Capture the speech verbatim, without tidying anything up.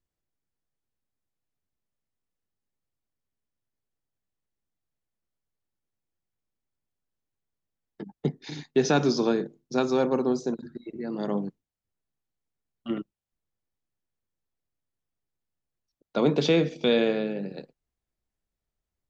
يا سعد الصغير، سعد الصغير برضه مثل فيه، يا نهار أبيض. مم. طب أنت شايف آه،